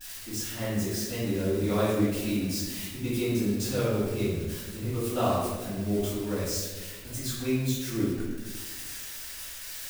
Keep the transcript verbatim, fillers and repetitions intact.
His hands extended over the ivory keys, he begins an eternal hymn, the hymn of love and mortal rest, as his wings droop.